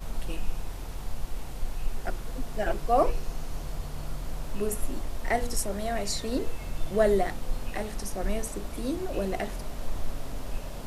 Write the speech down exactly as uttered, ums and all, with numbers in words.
اوكي الارقام بصي ألف وتسعمية وعشرين ولا ألف وتسعمية وستين ولا ألف